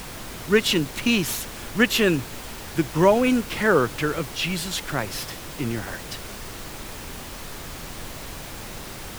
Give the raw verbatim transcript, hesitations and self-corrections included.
rich in peace, rich in the growing character of Jesus Christ in your heart.